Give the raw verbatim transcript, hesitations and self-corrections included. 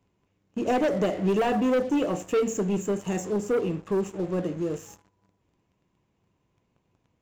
He added that reliability of train services has also improved over the years.